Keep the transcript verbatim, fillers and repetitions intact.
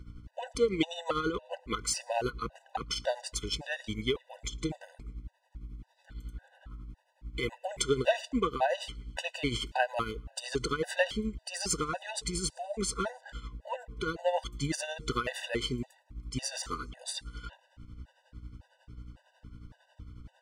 und der minimale und maximale Ab Abstand zwischen der Linie und dem Bogen. Im unteren rechten Bereich klicke ich einmal diese drei Flächen dieses Radius dieses Bogens an und dann noch diese drei Flächen dieses Radius.